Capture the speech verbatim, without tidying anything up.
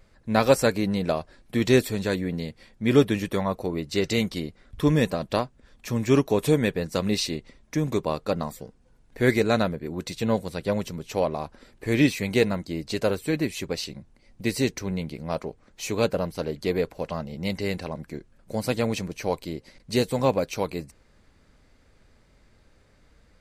Nagasaki ni la dude chunja yuni milo dunju tonga kowe jetenki tume danta chunjuru koto meben zamlishi tunguba kanangso. Pyoge lanamebe uti chino konsa kyanguchimu choala pyori shwenge namki jitara swedep shubashing disi tuningi ngaro shuga daramsale gebe potani nenten talamkyu konsa kyanguchimu choki je zongaba choki